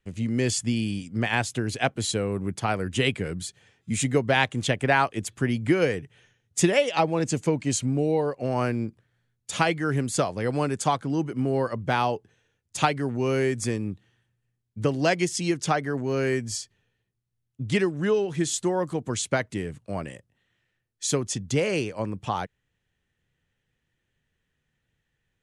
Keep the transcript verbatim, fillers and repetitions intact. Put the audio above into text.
If you missed the Masters episode with Tyler Jacobs, you should go back and check it out. It's pretty good. Today, I wanted to focus more on Tiger himself. Like I wanted to talk a little bit more about Tiger Woods and the legacy of Tiger Woods, get a real historical perspective on it. So today on the pod,